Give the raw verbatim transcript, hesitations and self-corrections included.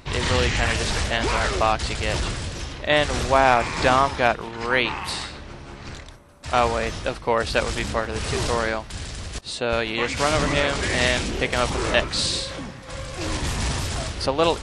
It really kind of just depends on what box you get. And wow, Dom got raped. Oh wait, of course, that would be part of the tutorial. So you just run over him and pick him up with X. It's a little